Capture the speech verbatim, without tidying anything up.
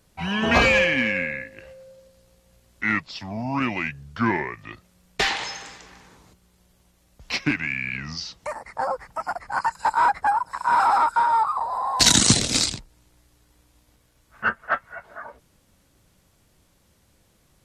Me! It's really good. Kitties.